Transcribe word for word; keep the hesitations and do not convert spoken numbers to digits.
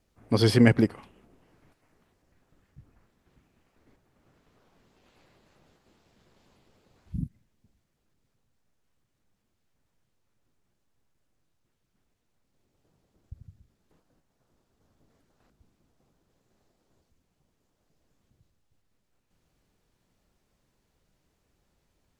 No sé si me explico.